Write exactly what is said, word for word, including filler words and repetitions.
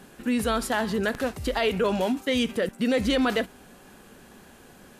prise en charge nag ci ay doomam te it dina jéem a def